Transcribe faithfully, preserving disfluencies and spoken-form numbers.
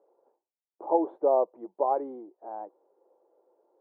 post up, your body uh,